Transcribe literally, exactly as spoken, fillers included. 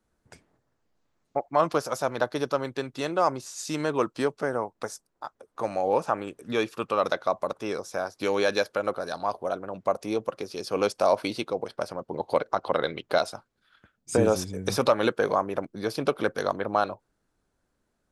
Oh, man, pues, o sea, mira que yo también te entiendo, a mí sí me golpeó, pero pues a- como vos, a mí yo disfruto hablar de cada partido, o sea, yo voy allá esperando que vayamos a jugar al menos un partido, porque si es solo estado físico, pues para eso me pongo a correr, a correr en mi casa. Sí, Pero sí, es- sí. eso también le pegó a mi, herm- yo siento que le pegó a mi hermano.